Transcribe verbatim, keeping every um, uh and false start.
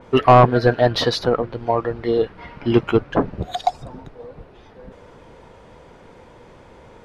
The arm is an ancestor of the modern-day lute.